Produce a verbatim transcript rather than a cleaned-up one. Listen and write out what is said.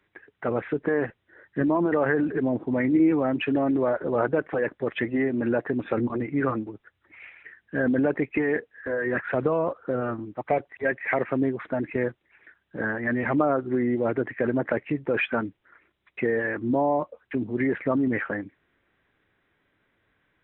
توسط امام راحل امام خمینی و همچنان وحدت و یکپارچگی ملت مسلمان ایران بود. ملتی که یک صدا فقط یک حرف می گفتن که یعنی همه روی وحدت کلمه تاکید داشتن که ما جمهوری اسلامی می خواهیم.